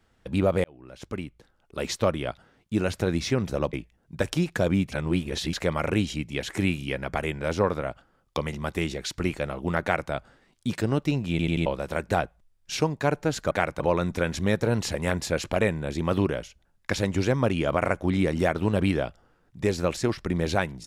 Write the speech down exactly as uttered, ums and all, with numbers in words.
viva veu, l'esperit, la història i les tradicions de l'Opei, d'aquí que habita en un esquema rígid i escrigui en aparent desordre, com ell mateix explica en alguna carta, i que no tingui ni por de tractat. Són cartes que la carta volen transmetre ensenyances perennes i madures, que Sant Josep Maria va recollir al llarg d'una vida, des dels seus primers anys